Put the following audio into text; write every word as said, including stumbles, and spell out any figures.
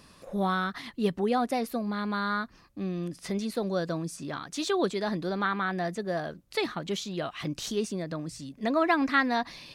花，也不要再送妈妈嗯曾经送过的东西啊。其实我觉得很多的妈妈呢，这个最好就是有很贴心的东西，能够让她呢